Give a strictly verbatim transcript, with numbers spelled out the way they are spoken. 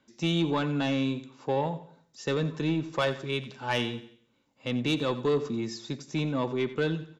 T one nine four seven three five eight I and date of birth is sixteenth of April